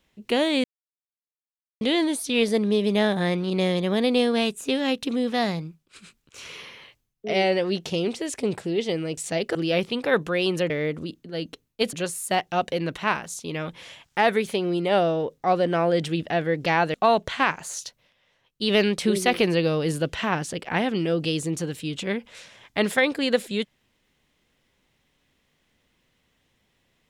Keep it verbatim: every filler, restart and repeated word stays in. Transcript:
good. Doing the series and moving on, you know, and I want to know why it's so hard to move on. And we came to this conclusion, like, psychically, I think our brains are, we like, it's just set up in the past, you know. Everything we know, all the knowledge we've ever gathered, all past. Even two mm-hmm. seconds ago is the past. Like, I have no gaze into the future. And frankly, the future